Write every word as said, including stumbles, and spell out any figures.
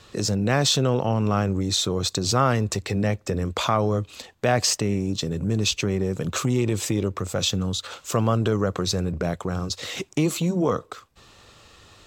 is a national online resource designed to connect and empower backstage and administrative and creative theater professionals from underrepresented backgrounds. If you work